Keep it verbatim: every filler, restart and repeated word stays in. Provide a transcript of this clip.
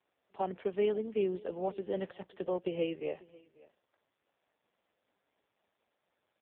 upon prevailing views of what is unacceptable behavior.